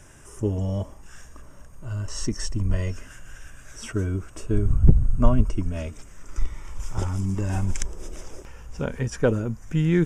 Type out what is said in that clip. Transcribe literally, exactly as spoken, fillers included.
for uh, sixty meg through to ninety meg, and um, so it's got a beautiful